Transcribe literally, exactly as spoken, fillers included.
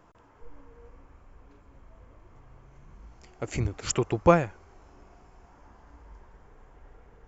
афина ты что тупая